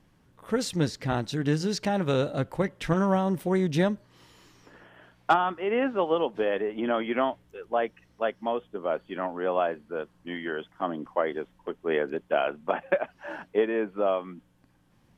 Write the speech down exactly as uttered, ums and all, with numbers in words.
Christmas concert. Is this kind of a, a quick turnaround for you, Jim? Um, it is a little bit. It, you know, you don't, like like most of us, you don't realize that New Year is coming quite as quickly as it does. But it is, um,